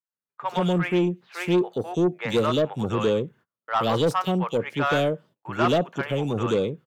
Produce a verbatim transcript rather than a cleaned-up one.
মুখ্যমন্ত্ৰী শ্ৰী অশোক গেহলট মহোদয়, ৰাজস্থান পত্ৰিকাৰ গোলাপ কোঠাৰী মহোদয়,